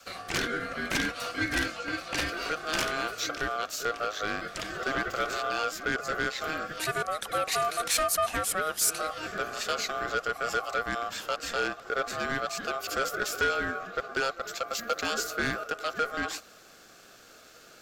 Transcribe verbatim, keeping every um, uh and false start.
Jest